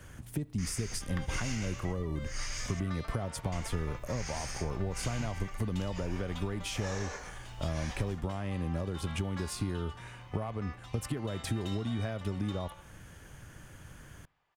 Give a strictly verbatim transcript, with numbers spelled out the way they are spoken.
fifty-sixth and Pine Lake Road for being a proud sponsor of Off Court. We'll sign out for the mailbag. We've had a great show. Um, Kelly Bryan and others have joined us here. Robin, let's get right to it. What do you have to lead off?